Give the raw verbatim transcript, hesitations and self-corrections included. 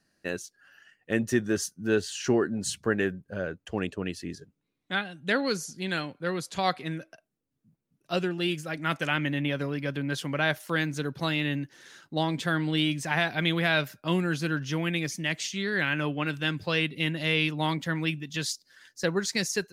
into this this shortened, sprinted uh, twenty twenty season. Uh, there was, you know, there was talk in other leagues, like not that I'm in any other league other than this one, but I have friends that are playing in long-term leagues. I, ha- I mean, we have owners that are joining us next year, and I know one of them played in a long-term league that just said, we're just going to sit